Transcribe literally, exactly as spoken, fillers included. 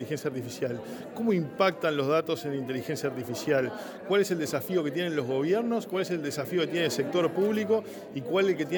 Inteligencia artificial. ¿Cómo impactan los datos en inteligencia artificial? ¿Cuál es el desafío que tienen los gobiernos? ¿Cuál es el desafío que tiene el sector público? ¿Y cuál es el que tiene